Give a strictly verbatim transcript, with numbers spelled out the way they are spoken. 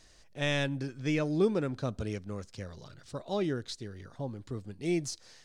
and the Aluminum Company of North Carolina. For all your exterior home improvement needs,